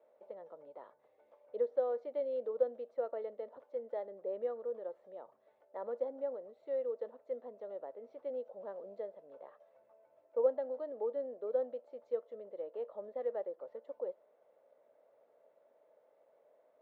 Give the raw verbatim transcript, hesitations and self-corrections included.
발생한 겁니다. 이로써 시드니 노던비치와 관련된 확진자는 네 명으로 늘었으며 나머지 한 명은 수요일 오전 확진 판정을 받은 시드니 공항 운전사입니다. 보건당국은 모든 노던비치 지역 주민들에게 검사를 받을 것을 촉구했습니다.